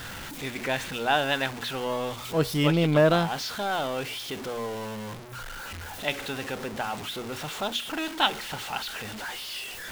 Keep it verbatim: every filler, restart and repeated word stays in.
Ειδικά στην Ελλάδα δεν έχουμε, ξέρω εγώ. Όχι, είναι η μέρα. Πάσχα, όχι και το έκτο δεκαπέντε Αύγουστο. Δεν θα φας κρεατάκι, θα φας κρεατάκι.